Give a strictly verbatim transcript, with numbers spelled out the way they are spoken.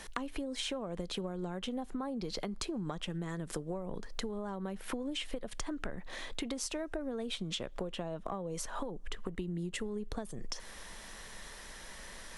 I feel sure that you are large enough minded and too much a man of the world to allow my foolish fit of temper to disturb a relationship which I have always hoped would be mutually pleasant.